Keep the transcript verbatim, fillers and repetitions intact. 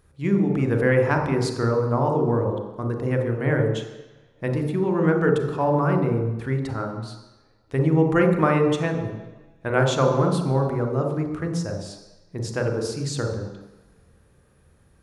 You will be the very happiest girl in all the world on the day of your marriage, and if you will remember to call my name three times, then you will break my enchantment, and I shall once more be a lovely princess instead of a sea serpent."